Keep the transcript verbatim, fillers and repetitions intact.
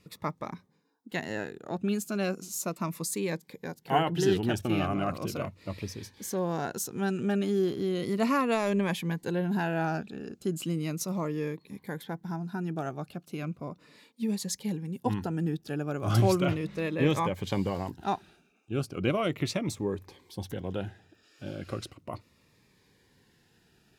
pappa. Åtminstone så att han får se att, att Kirk ja, blir kapten. Han är aktiv, ja. Ja, precis. Så, så, men men i, i, i det här universumet, eller den här tidslinjen, så har ju Kirks pappa, han, han ju bara var kapten på U S S Kelvin i åtta mm. minuter, eller vad det var, tolv ja, det. minuter. Eller, just ja. det, för sen dör han. Ja. Just det, och det var Chris Hemsworth som spelade eh, Kirks pappa.